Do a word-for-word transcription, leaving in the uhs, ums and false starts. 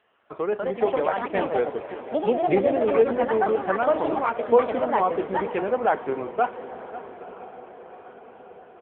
Sonrasında çok yavaş bir tempoya sokuyor. Dizinin üzerinde durduğu temel konu, korkunun muhabbetini bir kenara bıraktığımızda